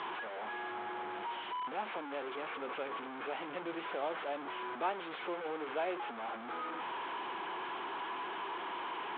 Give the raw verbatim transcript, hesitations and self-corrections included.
Davon werde ich erst überzeugt sein, wenn du dich traust, einen Bungee-Sprung ohne Seil zu machen.